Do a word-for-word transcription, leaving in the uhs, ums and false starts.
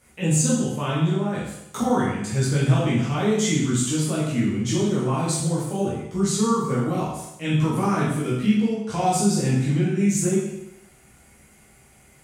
and simplifying your life. Corient has been helping high achievers just like you enjoy their lives more fully, preserve their wealth, and provide for the people, causes, and communities they